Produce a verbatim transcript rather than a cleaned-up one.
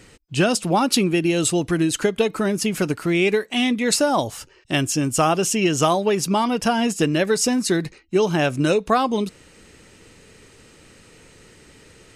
Just watching videos will produce cryptocurrency for the creator and yourself. And since Odysee is always monetized and never censored, you'll have no problems